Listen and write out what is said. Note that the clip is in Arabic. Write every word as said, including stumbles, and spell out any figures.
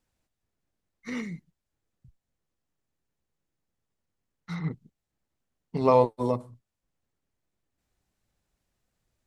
لا والله.